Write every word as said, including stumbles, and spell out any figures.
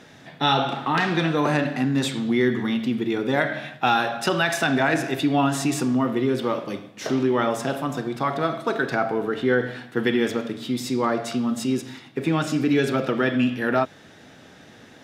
Uh, I'm gonna go ahead and end this weird ranty video there. Uh, till next time, guys, if you wanna see some more videos about like truly wireless headphones like we talked about, click or tap over here for videos about the Q C Y T one Cs. If you wanna see videos about the Redmi AirDots,